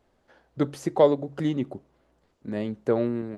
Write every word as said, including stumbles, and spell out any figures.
do psicólogo clínico, né? Então,